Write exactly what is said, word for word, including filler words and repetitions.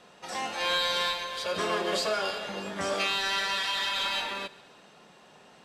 Saludos a